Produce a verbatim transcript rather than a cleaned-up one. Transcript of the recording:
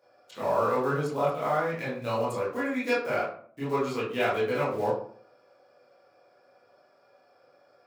scar over his left eye, and no one's like, where did he get that? People are just like, yeah, they've been at war.